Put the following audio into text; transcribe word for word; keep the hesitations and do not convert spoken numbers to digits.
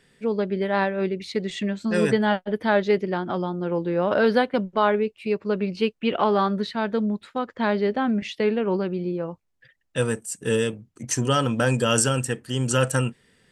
olabilir eğer öyle bir şey düşünüyorsunuz. Bu Evet. genelde tercih edilen alanlar oluyor. Özellikle barbekü yapılabilecek bir alan, dışarıda mutfak tercih eden müşteriler olabiliyor. Evet, e, Kübra Hanım, ben Gaziantep'liyim. Zaten